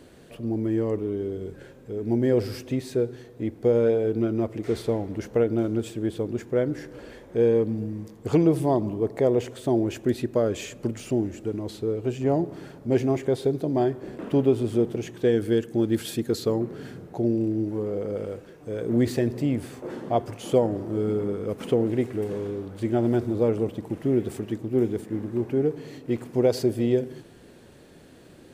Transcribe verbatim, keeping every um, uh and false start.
Uma maior, uma maior justiça e para, na, na aplicação, dos, na, na distribuição dos prémios, um, relevando aquelas que são as principais produções da nossa região, mas não esquecendo também todas as outras que têm a ver com a diversificação, com uh, uh, o incentivo à produção, uh, à produção agrícola, uh, designadamente nas áreas da horticultura, da fruticultura e da floricultura, e que por essa via